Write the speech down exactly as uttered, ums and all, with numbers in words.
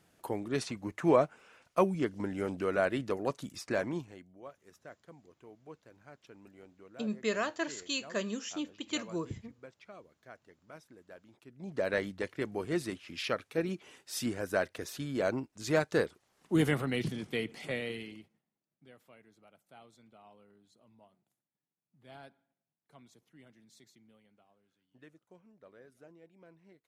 کۆنگرێسی گوتووە ئەو یەک ملیۆن دۆلاری دەوڵەتی ئیسلامی هەیبووە ئێستا کەم بۆتەوە بۆ تەنها چەند ملیۆن دۆلار. Императорские конюшни в Петергофе. بەرچاوە کاتێک باس لە دابینکردنی دارایی دەکرێت بۆ هێزێکی شەڕکەری سی هەزار کەسی یان زیاتر. We have information that they pay their fighters about one thousand dollars a month. That comes to three hundred sixty million dollars a year. David Cohen دەڵێ زانیاریمان هەیە